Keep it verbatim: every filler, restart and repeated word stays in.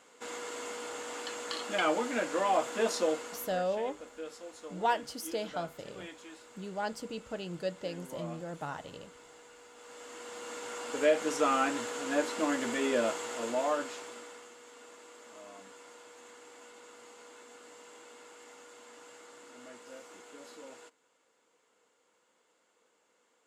Now we're going to draw a thistle. So, thistle, so want to stay healthy. You want to be putting good things to, uh, in your body. For that design, and that's going to be a, a large um, I'll make that the thistle.